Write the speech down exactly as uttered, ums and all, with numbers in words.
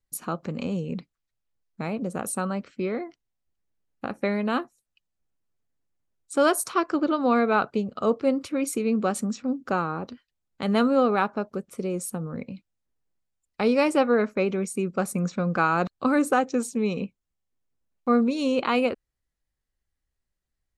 help and aid, right? Does that sound like fear? Is that fair enough? So let's talk a little more about being open to receiving blessings from God, and then we will wrap up with today's summary. Are you guys ever afraid to receive blessings from God, or is that just me? For me, I get